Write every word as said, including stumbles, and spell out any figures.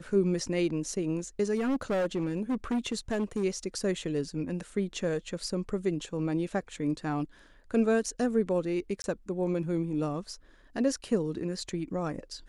of whom Miss Naden sings, is a young clergyman who preaches pantheistic socialism in the Free Church of some provincial manufacturing town, converts everybody except the woman whom he loves, and is killed in a street riot.